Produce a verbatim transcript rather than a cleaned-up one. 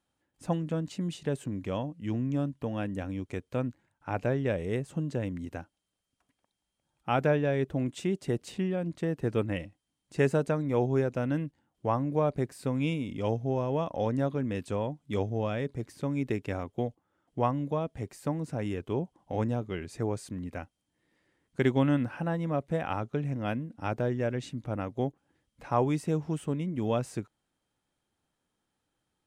성전 침실에 숨겨 육 년 동안 양육했던 아달랴의 손자입니다. 아달랴의 통치 제칠 년째 되던 해 제사장 여호야다는 왕과 백성이 여호와와 언약을 맺어 여호와의 백성이 되게 하고 왕과 백성 사이에도 언약을 세웠습니다. 그리고는 하나님 앞에 악을 행한 아달랴를 심판하고 다윗의 후손인 요아스가